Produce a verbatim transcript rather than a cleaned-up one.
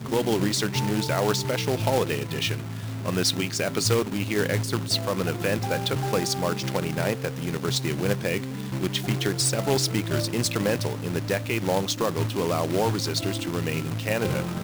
Global Research News Hour Special Holiday Edition. On this week's episode, we hear excerpts from an event that took place March twenty-ninth at the University of Winnipeg, which featured several speakers instrumental in the decade-long struggle to allow war resistors to remain in Canada.